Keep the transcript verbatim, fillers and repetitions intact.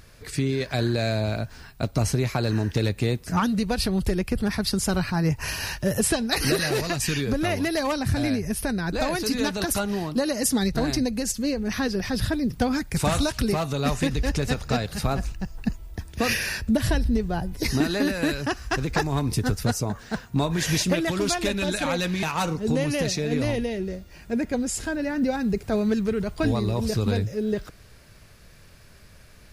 في التصريح على الممتلكات؟ عندي برشا ممتلكات ما نحبش نصرح عليها. استنى لا لا والله سوري لا لا لا ولا خليني استنى تو انت تنقص لا لا اسمعني تو انت نقصت بيا من حاجه لحاجه خليني تو هكا تخلق لي تفضل او في يدك ثلاثة دقائق تفضل دخلتني بعد ما لا لا هذيك مهمتي تتفصل ما مش باش ما يقولوش كان الاعلاميين يعرقوا مستشاريهم لا لا لا هذاك من السخانه اللي عندي وعندك تو من البروده قول لي اللي